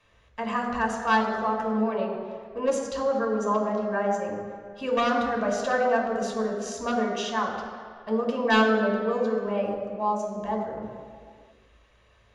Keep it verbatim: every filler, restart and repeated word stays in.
At half past five o'clock in the morning, when Missus Tulliver was already rising, he alarmed her by starting up with a sort of smothered shout, and looking round in a bewildered way at the walls of the bedroom.